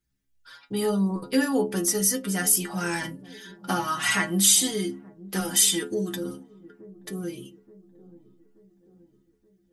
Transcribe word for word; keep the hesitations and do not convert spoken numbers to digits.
没有，因为我本身是比较喜欢呃韩式的食物的，对。